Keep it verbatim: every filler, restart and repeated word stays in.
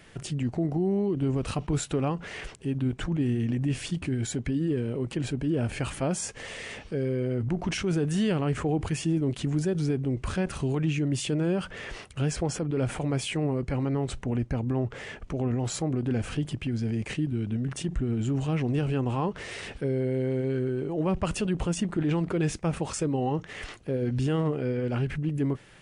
du Congo, de votre apostolat et de tous les, les défis que ce pays, euh, auxquels ce pays a à faire face. Euh, beaucoup de choses à dire. Alors il faut repréciser donc qui vous êtes. Vous êtes donc prêtre, religieux missionnaire, responsable de la formation euh, permanente pour les Pères Blancs pour l'ensemble de l'Afrique. Et puis vous avez écrit de, de multiples ouvrages. On y reviendra. Euh, on va partir du principe que les gens ne connaissent pas forcément hein, euh, bien euh, la République démocratique